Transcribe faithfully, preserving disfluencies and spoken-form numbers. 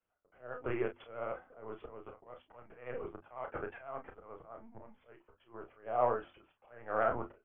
apparently it's, uh, I was I was at West one day, and it was the talk of the town because I was on one site for two or three hours just playing around with it.